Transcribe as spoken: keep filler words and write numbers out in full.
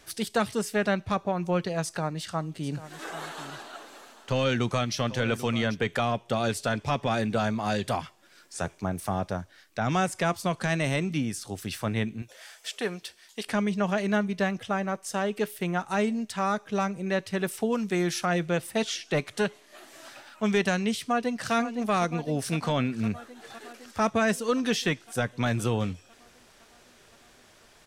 Ich dachte, es wäre dein Papa und wollte erst gar nicht rangehen. Gar nicht rangehen. Toll, du kannst schon Toll, telefonieren, kannst... begabter als dein Papa in deinem Alter, sagt mein Vater. Damals gab's noch keine Handys, rufe ich von hinten. Stimmt, ich kann mich noch erinnern, wie dein kleiner Zeigefinger einen Tag lang in der Telefonwählscheibe feststeckte und wir dann nicht mal den Krankenwagen rufen konnten. Papa ist ungeschickt, sagt mein Sohn.